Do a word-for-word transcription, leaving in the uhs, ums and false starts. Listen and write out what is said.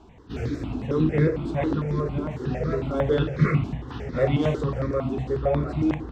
Some areas of Tribal areas of the district council